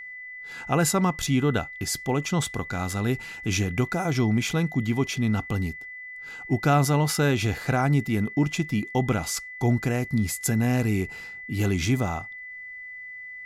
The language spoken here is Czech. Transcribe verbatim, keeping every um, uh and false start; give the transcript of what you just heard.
Ale sama příroda i společnost prokázaly, že dokážou myšlenku divočiny naplnit. Ukázalo se, že chránit jen určitý obraz, konkrétní scenérii, je-li živá,